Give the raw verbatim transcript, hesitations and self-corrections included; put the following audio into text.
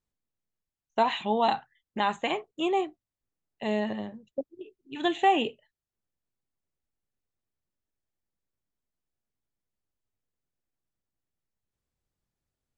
صح، هو نعسان ينام، آه يفضل فايق.